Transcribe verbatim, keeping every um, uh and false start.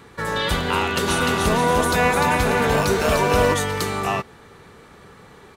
I listen so sad I heard the ghost.